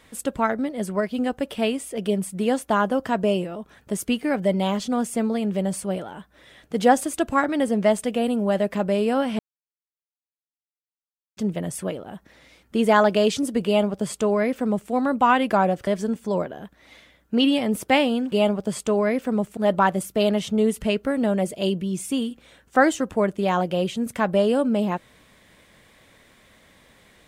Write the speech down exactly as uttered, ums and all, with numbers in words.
This department is working up a case against Diosdado Cabello, the Speaker of the National Assembly in Venezuela. The Justice Department is investigating whether Cabello had in Venezuela. These allegations began with a story from a former bodyguard of lives in Florida. Media in Spain began with a story from a led by the Spanish newspaper known as A B C, first reported the allegations Cabello may have